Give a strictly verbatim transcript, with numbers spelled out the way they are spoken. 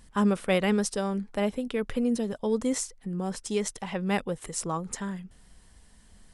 I'm afraid I must own that I think your opinions are the oldest and mustiest I have met with this long time.